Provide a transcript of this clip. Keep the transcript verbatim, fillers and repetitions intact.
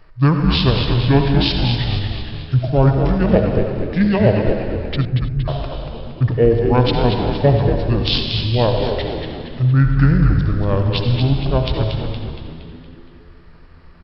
Their reset of judgment scrutiny and cried, "Gee up, gee up," and all the rest had their fun with this, and laughed, and made game of the lad as they rode past him.